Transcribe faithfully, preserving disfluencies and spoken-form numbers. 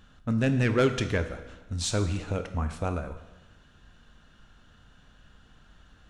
And then they rode together, and so he hurt my fellow.